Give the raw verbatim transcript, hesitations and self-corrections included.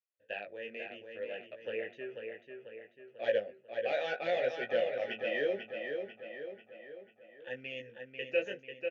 that way maybe for like a play or two? Play or two? Play or two? I don't. I don't. I I I honestly don't. I mean, do you? Do you? Do you? Do you? I mean, I mean, it doesn't. It doesn't.